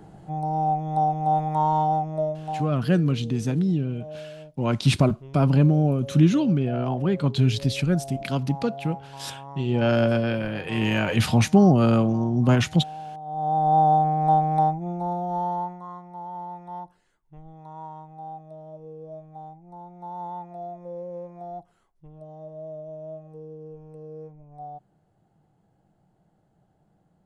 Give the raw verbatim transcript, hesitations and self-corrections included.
Tu vois, à Rennes, moi j'ai des amis euh, bon, à qui je parle pas vraiment euh, tous les jours, mais euh, en vrai, quand euh, j'étais sur Rennes, c'était grave des potes, tu vois. Et, euh, et, euh, et franchement, euh, on, bah, je pense.